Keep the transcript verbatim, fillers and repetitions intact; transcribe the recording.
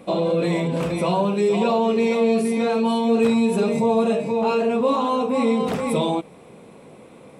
سالیان است که ما ریز خور اربابیم